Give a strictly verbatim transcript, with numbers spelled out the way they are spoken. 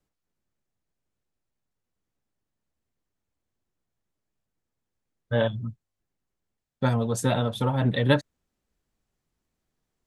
آه، فاهمك. بس لا انا بصراحه الراب